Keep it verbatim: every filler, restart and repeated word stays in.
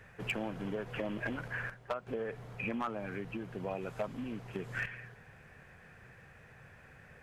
Chong in the Chem and that the Himalayan reduced the Vala Tamiki.